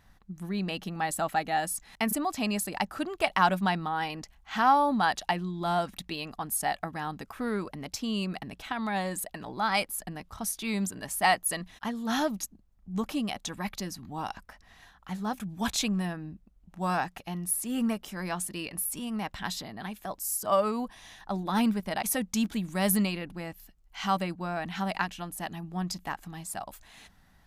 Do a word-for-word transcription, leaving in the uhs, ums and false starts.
remaking myself, I guess. And simultaneously, I couldn't get out of my mind how much I loved being on set around the crew and the team and the cameras and the lights and the costumes and the sets. And I loved looking at directors' work. I loved watching them work and seeing their curiosity and seeing their passion. And I felt so aligned with it. I so deeply resonated with how they were and how they acted on set, and I wanted that for myself.